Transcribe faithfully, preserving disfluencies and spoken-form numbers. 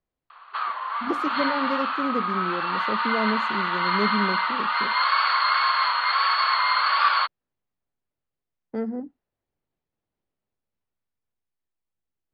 Nasıl izlemem gerektiğini de bilmiyorum. Mesela filmler nasıl izlenir, ne bilmek gerekir? Hı hı.